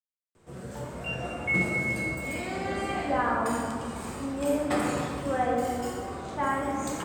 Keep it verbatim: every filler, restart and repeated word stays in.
Iawn, un, dwy, llais,